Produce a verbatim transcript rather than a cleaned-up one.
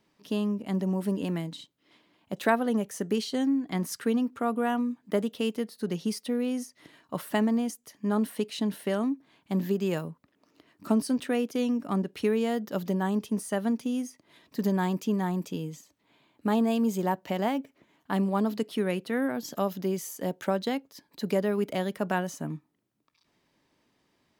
King and the Moving Image, a traveling exhibition and screening program dedicated to the histories of feminist non-fiction film and video, concentrating on the period of the nineteen seventies to the nineteen nineties. My name is Ila Peleg. I'm one of the curators of this uh, project, together with Erika Balsam.